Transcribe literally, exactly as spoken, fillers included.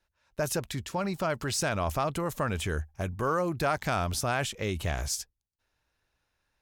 That's up to twenty-five percent off outdoor furniture at burrow dot com slash acast.